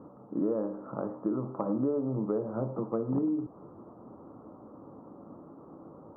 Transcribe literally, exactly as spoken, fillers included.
Yeah, I still finding, very hard to finding.